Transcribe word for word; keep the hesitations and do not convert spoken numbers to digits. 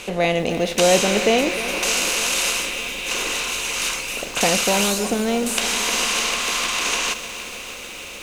random English words on the thing. Like Transformers or something.